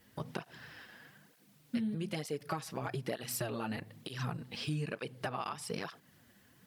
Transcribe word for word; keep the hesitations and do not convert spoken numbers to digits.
Mutta et mm. miten siitä kasvaa itselle sellainen ihan hirvittävä asia,